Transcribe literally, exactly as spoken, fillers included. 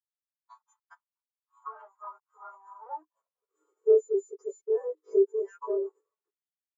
восемьдесят восьмая средняя школа.